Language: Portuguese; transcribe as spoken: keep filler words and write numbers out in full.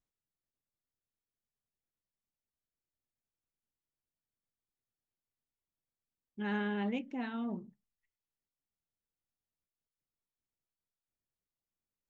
Ah, legal.